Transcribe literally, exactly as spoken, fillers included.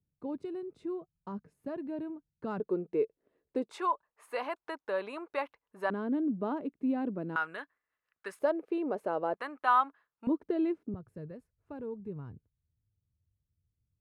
کوچلن چھُ اکھ سرگرم کارکُن تہِ تہٕ چھُ صحت تہٕ تعلیم پٮ۪ٹھ زنانن بااختیار بناونہٕ تہٕ صنفی مساواتن تام مختلف مقصدس فروغ دِوان۔